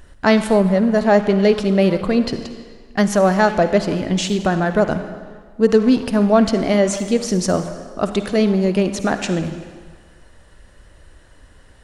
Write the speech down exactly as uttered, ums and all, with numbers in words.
I inform him that I have been lately made acquainted, and so I have by Betty, and she by my brother. With the weak and wanton airs he gives himself of declaiming against matrimony,